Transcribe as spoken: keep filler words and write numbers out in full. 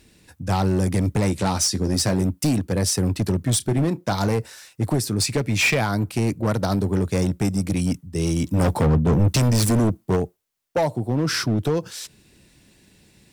dal gameplay classico di Silent Hill per essere un titolo più sperimentale, e questo lo si capisce anche guardando quello che è il pedigree dei No Code, un team di sviluppo poco conosciuto